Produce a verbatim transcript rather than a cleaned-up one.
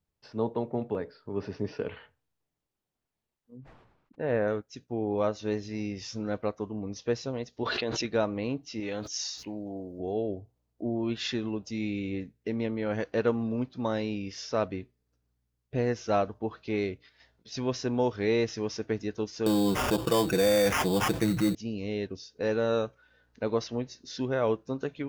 Isso não tão complexo, vou ser sincero. É, tipo, às vezes não é pra todo mundo, especialmente porque antigamente, antes do WoW, o estilo de M M O era muito mais, sabe, pesado, porque se você morresse, você perdia todo o seu, seu progresso, você perdia dinheiro, era um negócio muito surreal. Tanto é que